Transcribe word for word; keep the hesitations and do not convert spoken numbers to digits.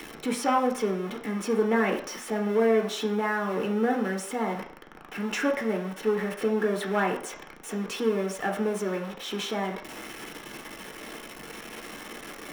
To solitude and to the night some word she now in murmurs said, and trickling through her fingers white some tears of misery she shed.